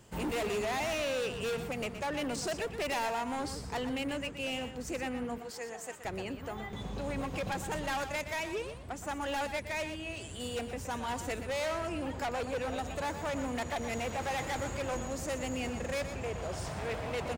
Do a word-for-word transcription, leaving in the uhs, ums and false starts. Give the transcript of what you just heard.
En realidad eh, eh, fue inestable. Nosotros esperábamos al menos de que pusieran unos buses de acercamiento. Tuvimos que pasar la otra calle, pasamos la otra calle y empezamos a hacer veo y un caballero nos trajo en una camioneta para acá porque los buses venían repletos, repletos.